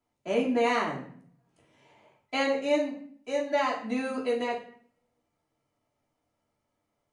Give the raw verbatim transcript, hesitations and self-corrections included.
Amen. And in, in that new, in that